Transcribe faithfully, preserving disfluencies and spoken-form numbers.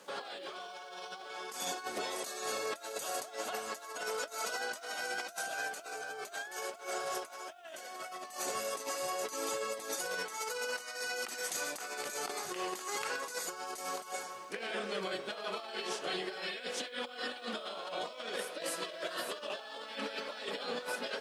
Верный мой товарищ, конь горячий,